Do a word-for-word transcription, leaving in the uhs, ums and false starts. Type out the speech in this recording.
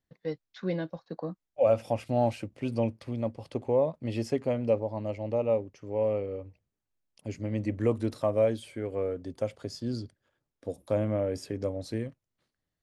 Ça peut être tout et n'importe quoi. Ouais, franchement, je suis plus dans le tout et n'importe quoi, mais j'essaie quand même d'avoir un agenda là où tu vois, euh, je me mets des blocs de travail sur euh, des tâches précises pour quand même euh, essayer d'avancer.